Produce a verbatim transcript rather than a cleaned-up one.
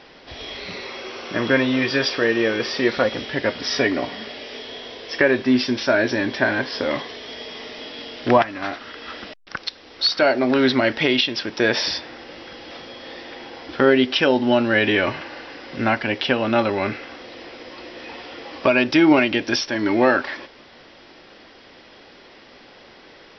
I'm going to use this radio to see if I can pick up the signal. It's got a decent sized antenna, so why not? Starting to lose my patience with this. I've already killed one radio. I'm not going to kill another one. But I do want to get this thing to work.